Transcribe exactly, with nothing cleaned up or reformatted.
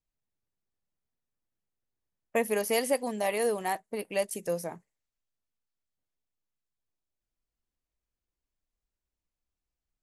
Prefiero ser el secundario de una película exitosa.